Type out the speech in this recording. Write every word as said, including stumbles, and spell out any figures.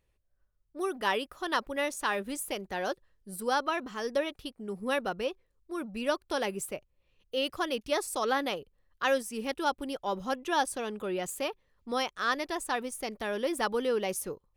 মোৰ গাড়ীখন আপোনাৰ ছাৰ্ভিছ চেণ্টাৰত যোৱাবাৰ ভালদৰে ঠিক নোহোৱাৰ বাবে মোৰ বিৰক্ত লাগিছে। এইখন এতিয়া চলা নাই আৰু যিহেতু আপুনি অভদ্ৰ আচৰণ কৰি আছে, মই আন এটা ছাৰ্ভিছ চেণ্টাৰলৈ যাবলৈ ওলাইছোঁ।